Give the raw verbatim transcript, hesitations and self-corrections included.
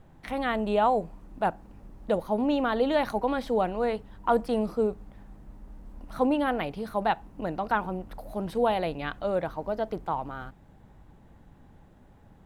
แค่งานเดียวแบบเดี๋ยวเขามีมาเรื่อยๆเขาก็มาชวนเว้ยเอาจริงคือเขามีงานไหนที่เขาแบบเหมือนต้องการคนช่วยอะไรอย่างเงี้ยเออเดี๋ยวเขาก็จะติดต่อมา